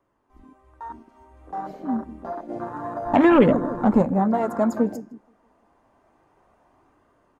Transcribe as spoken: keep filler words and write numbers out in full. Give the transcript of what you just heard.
Halleluja. Okay, wir haben da jetzt ganz viel